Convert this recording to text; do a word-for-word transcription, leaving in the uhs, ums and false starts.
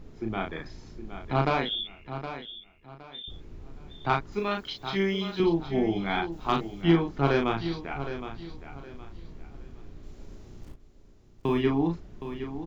妻です。ただいただいただい竜巻注意情報が発表されました。とよとよ